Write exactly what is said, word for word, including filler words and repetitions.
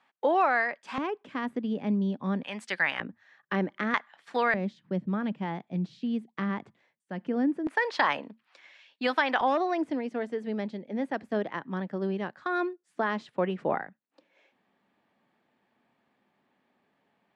or tag Cassidy and me on Instagram. I'm at Flourish with Monica, and she's at Succulents and Sunshine. You'll find all the links and resources we mentioned in this episode at monicalouie.com slash 44.